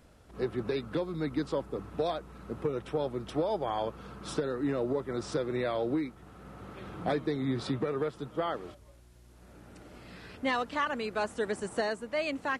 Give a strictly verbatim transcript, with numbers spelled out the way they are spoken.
If the government gets off the butt and put a twelve and twelve hour instead of, you know, working a seventy hour week, I think you see better arrested drivers. Now, Academy Bus Services says that they, in fact,